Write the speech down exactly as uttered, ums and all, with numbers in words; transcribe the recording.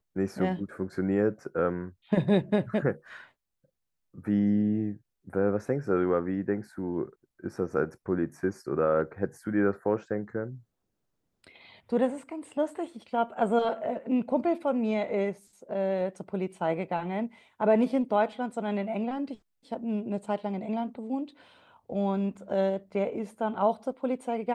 nicht so ja. gut funktioniert. Ähm, wie, was denkst du darüber? Wie denkst du, ist das als Polizist oder hättest du dir das vorstellen können? Du, das ist ganz lustig. Ich glaube, also äh, ein Kumpel von mir ist äh, zur Polizei gegangen, aber nicht in Deutschland, sondern in England. Ich, ich habe eine Zeit lang in England gewohnt und äh, der ist dann auch zur Polizei gegangen.